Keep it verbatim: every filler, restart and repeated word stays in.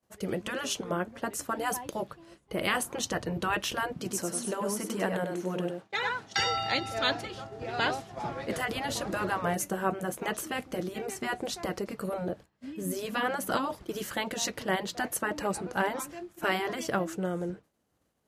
auf dem idyllischen Marktplatz von Hersbruck, der ersten Stadt in Deutschland, die zur Slow City ernannt wurde. Ja, stimmt, eins zwanzig, passt. Italienische Bürgermeister haben das Netzwerk der lebenswerten Städte gegründet. Sie waren es auch, die die fränkische Kleinstadt zweitausendeins feierlich aufnahmen.